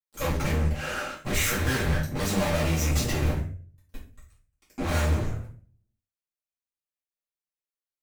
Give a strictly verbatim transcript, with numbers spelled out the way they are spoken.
open, which for her wasn't all that easy to do. Well,